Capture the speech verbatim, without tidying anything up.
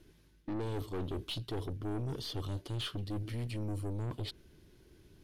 L'œuvre de Peter Boone se rattache au début du mouvement expressionniste.